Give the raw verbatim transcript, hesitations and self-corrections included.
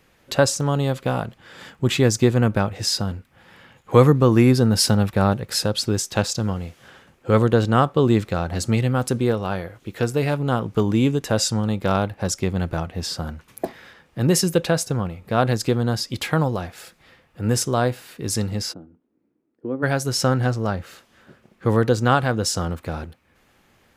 testimony of God, which he has given about his Son. Whoever believes in the Son of God accepts this testimony. Whoever does not believe God has made him out to be a liar, because they have not believed the testimony God has given about his Son. And this is the testimony. God has given us eternal life, and this life is in his Son. Whoever has the Son has life. Whoever does not have the Son of God